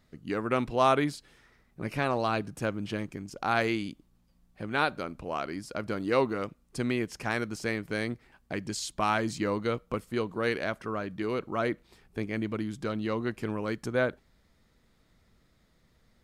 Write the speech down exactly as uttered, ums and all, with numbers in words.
Like, you ever done Pilates? And I kind of lied to Tevin Jenkins. I have not done Pilates. I've done yoga. To me, it's kind of the same thing. I despise yoga, but feel great after I do it, right? I think anybody who's done yoga can relate to that.